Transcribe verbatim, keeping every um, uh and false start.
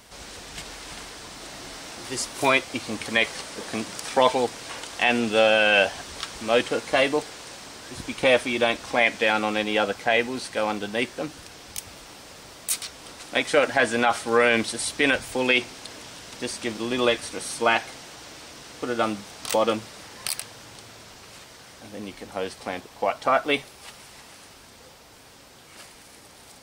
At this point you can connect the throttle and the motor cable. Just be careful you don't clamp down on any other cables, go underneath them. Make sure it has enough room, so spin it fully, just give it a little extra slack, put it on the bottom, and then you can hose clamp it quite tightly.